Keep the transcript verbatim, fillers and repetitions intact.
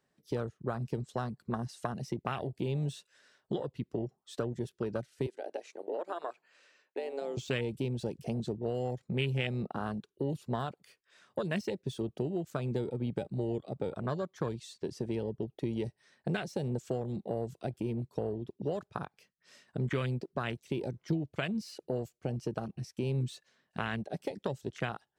your rank and flank mass fantasy battle games. A lot of people still just play their favourite edition of Warhammer. Then there's uh, games like Kings of War, Mayhem and Oathmark. On this episode though, we'll find out a wee bit more about another choice that's available to you, and that's in the form of a game called Warpack. I'm joined by creator Joe Prince of Prince Adantis Games, and I kicked off the chat